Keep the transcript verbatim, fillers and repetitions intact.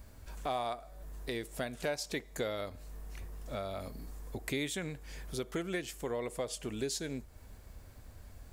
Uh, a fantastic uh, uh, occasion. It was a privilege for all of us to listen